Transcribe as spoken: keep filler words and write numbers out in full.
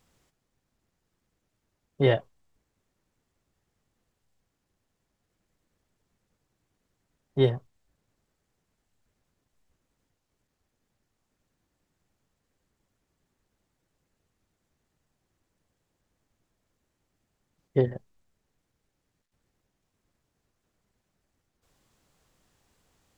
Iya. Iya. Iya.